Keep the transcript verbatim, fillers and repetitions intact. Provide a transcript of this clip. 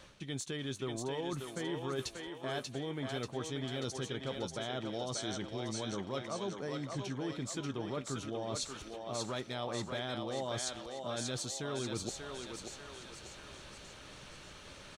Michigan State is the road favorite at Bloomington. Of course, Indiana's taken a couple of bad losses, including one to Rutgers. Although, could you really consider the Rutgers loss uh, right now a bad loss uh, necessarily with...